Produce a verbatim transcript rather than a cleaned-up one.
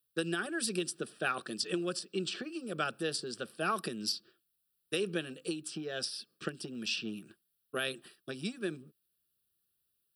The Niners against the Falcons. And what's intriguing about this is the Falcons, they've been an A T S printing machine, right? Like you've been